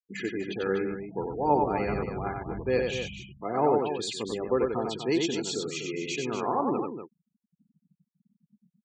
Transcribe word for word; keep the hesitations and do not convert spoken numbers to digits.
Tributary for walleye out of blackfin fish. Biologists from the Alberta Conservation Association are on them.